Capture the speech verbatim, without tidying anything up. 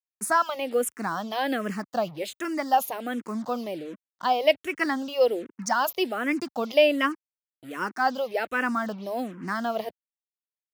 ಹೊಸ ಮನೆಗೋಸ್ಕರ ನಾನ್ ಅವ್ರ್ ಹತ್ರ ಎಷ್ಟೊಂದೆಲ್ಲ ಸಾಮಾನ್ ಕೊಂಡ್ಕೊಂಡ್ಮೇಲೂ ಆ ಎಲೆಕ್ಟ್ರಿಕಲ್ ಅಂಗ್ಡಿಯೋರು ಜಾಸ್ತಿ ವಾರಂಟಿ ಕೊಡ್ಲೇ ಇಲ್ಲ. ಯಾಕಾದ್ರೂ ವ್ಯಾಪಾರ ಮಾಡುದ್ನೋ ನಾನ್ ಅವ್ರ್ ಹತ್ರ